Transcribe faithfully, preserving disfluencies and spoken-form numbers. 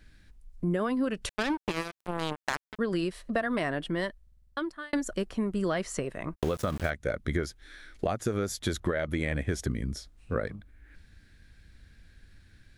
Knowing who to turn to can mean better relief, better management. Sometimes it can be life-saving. Let's unpack that, because lots of us just grab the antihistamines, right?